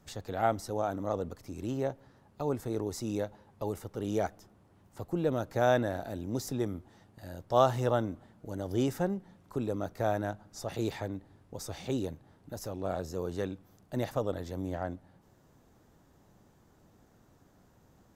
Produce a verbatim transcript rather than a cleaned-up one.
بشكل عام، سواء الأمراض البكتيرية أو الفيروسية أو الفطريات. فكلما كان المسلم طاهرا ونظيفا كلما كان صحيحا وصحيا. نسأل الله عز وجل أن يحفظنا جميعا